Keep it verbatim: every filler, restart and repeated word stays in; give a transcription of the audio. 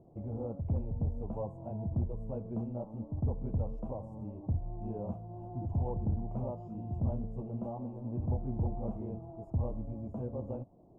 Ihr gehört, kenn ich nicht sowas, ein Hybrid aus zwei Behinderten, doppelter Spasti. Yeah, du Trottel, du Klatschi, ich mein mit so einem Namen in den Mobbing-Bunker gehen, ist quasi wie sich selber sein.